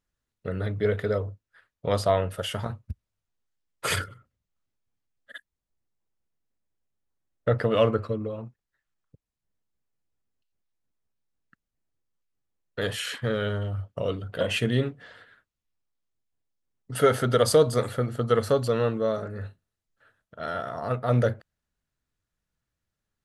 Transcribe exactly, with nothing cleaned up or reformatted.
لأنها كبيرة كده وواسعة ومفرشحة. كوكب الأرض كله آه. ماشي آه، هقول لك عشرين. في في دراسات ز... في في دراسات زمان بقى يعني. آه، عن- عندك